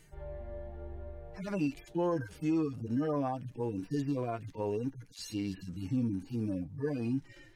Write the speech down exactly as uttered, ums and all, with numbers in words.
Having explored a few of the neurological and physiological intricacies of the human female brain,